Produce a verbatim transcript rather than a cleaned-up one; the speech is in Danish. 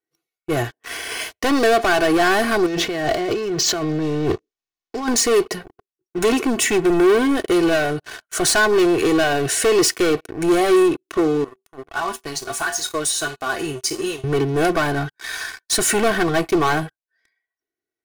Ja, den medarbejder, jeg har mødt her, er en, som øh, uanset hvilken type møde eller forsamling eller fællesskab vi er i på, på arbejdspladsen, og faktisk også sådan bare en til en mellem medarbejdere, så fylder han rigtig meget.